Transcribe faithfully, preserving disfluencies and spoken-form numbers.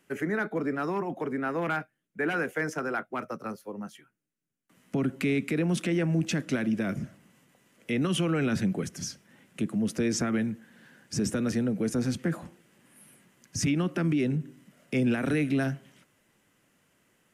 definir a coordinador o coordinadora de la defensa de la Cuarta Transformación? Porque queremos que haya mucha claridad, eh, no solo en las encuestas, que como ustedes saben se están haciendo encuestas a espejo, sino también en la regla